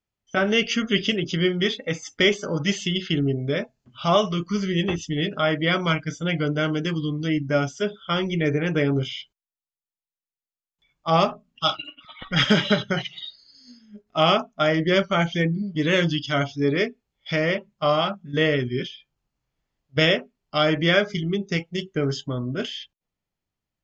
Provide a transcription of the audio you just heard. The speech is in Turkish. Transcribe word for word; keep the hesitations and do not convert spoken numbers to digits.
Stanley Kubrick'in iki bin bir A Space Odyssey filminde HAL dokuz binin isminin I B M markasına göndermede bulunduğu iddiası hangi nedene dayanır? A. A. A. I B M harflerinin birer önceki harfleri H, A, L'dir. B. I B M filmin teknik danışmanıdır.